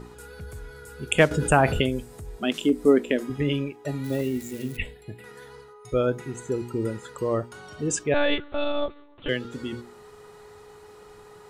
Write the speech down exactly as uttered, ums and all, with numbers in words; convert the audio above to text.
He kept attacking. My keeper kept being amazing. But he still couldn't score. This guy uh, turned to be